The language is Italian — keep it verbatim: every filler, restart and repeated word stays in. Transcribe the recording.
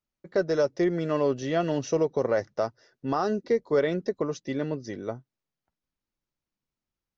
Cerca della terminologia non solo corretta, ma anche coerente con lo stile Mozilla.